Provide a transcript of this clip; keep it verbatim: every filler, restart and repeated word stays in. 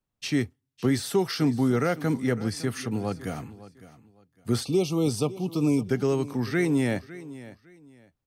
по иссохшим буеракам и облысевшим лагам. Выслеживая запутанные до головокружения